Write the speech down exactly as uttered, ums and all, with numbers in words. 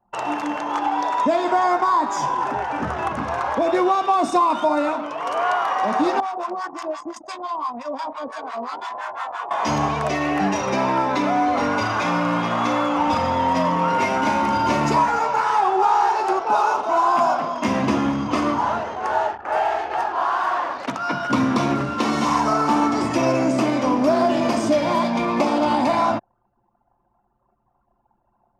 Thank you very much. We'll do one more song for you. If you know the words of this, just sing along. He'll help us out, all right?